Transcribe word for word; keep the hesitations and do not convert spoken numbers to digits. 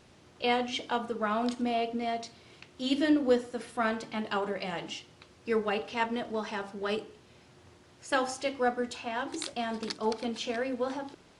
edge of the round magnet, even with the front and outer edge. Your white cabinet will have white self-stick rubber tabs, and the oak and cherry will have